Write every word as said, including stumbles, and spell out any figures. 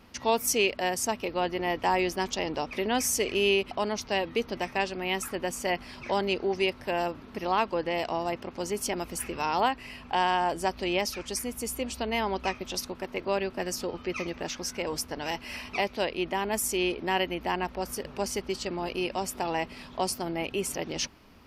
Školci svake godine daju značajan doprinos i ono što je bitno da kažemo jeste da se oni uvijek prilagode ovaj, propozicijama festivala, a, zato i jesu učesnici, s tim što nemamo takmičarsku kategoriju kada su u pitanju predškolske ustanove. Eto i danas i narednih dana posjetit ćemo i ostale osnovne i srednje škole.